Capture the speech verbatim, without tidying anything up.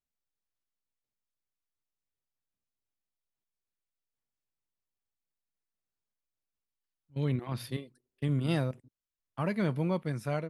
Uy, no, sí, qué miedo. Ahora que me pongo a pensar,